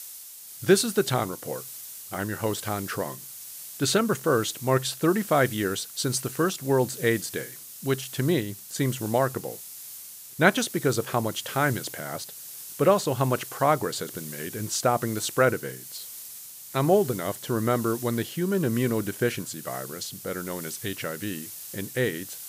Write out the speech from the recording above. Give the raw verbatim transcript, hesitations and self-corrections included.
This is the Tan Report. I'm your host, Han Trung. December first marks thirty-five years since the first World's AIDS Day, which to me seems remarkable. Not just because of how much time has passed, but also how much progress has been made in stopping the spread of AIDS. I'm old enough to remember when the human immunodeficiency virus, better known as H I V, and AIDS